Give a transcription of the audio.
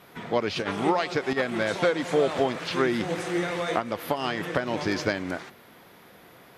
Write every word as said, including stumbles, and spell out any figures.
What a shame, right at the end there, thirty-four point three, and the five penalties then.